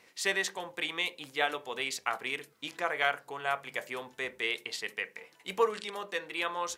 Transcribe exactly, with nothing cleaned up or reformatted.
se descomprime y ya lo podéis abrir y cargar con la aplicación P P S P P. Y por último tendríamos